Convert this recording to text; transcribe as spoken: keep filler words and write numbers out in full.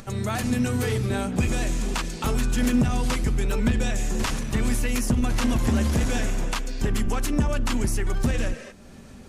I'm riding in the rave now. Way back, I was dreaming, now I wake up in a Maybach. They was saying so much, I'ma feel like payback. They be watching, now I do it, say replay that.